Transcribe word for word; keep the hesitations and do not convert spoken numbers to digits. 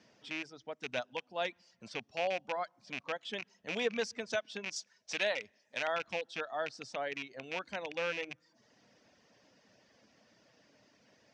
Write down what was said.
Jesus, what did that look like? And so Paul brought some correction, and we have misconceptions today in our culture, our society, and we're kind of learning